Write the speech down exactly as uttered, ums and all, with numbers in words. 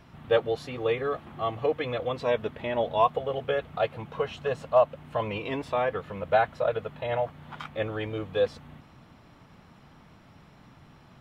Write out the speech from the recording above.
that we'll see later. I'm hoping that once I have the panel off a little bit, I can push this up from the inside or from the back side of the panel and remove this.